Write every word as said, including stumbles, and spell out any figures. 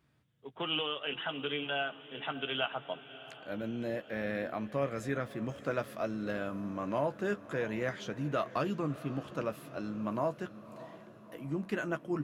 وكله الحمد لله الحمد لله حصل. من أمطار غزيرة في مختلف المناطق، رياح شديدة أيضا في مختلف المناطق. يمكن أن نقول